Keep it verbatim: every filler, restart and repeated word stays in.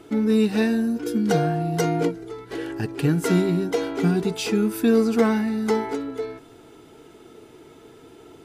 The hell tonight, I can't see it, but it sure feels right.